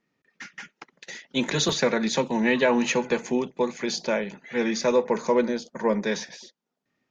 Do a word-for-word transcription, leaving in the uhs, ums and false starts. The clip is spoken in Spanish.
Incluso se realizó con ella un show de fútbol freestyle realizado por jóvenes ruandeses.